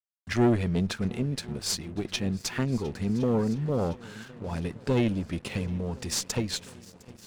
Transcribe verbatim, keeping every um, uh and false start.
drew him into an intimacy which entangled him more and more, while it daily became more distasteful.